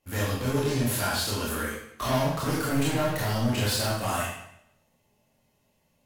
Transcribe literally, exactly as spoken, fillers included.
Availability and fast delivery. Call click ranger dot com or just stop by.